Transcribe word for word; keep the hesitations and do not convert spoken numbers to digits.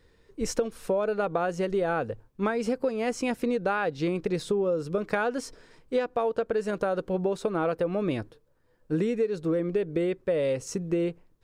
estão fora da base aliada, mas reconhecem afinidade entre suas bancadas e a pauta apresentada por Bolsonaro até o momento. Líderes do M D B, P S D,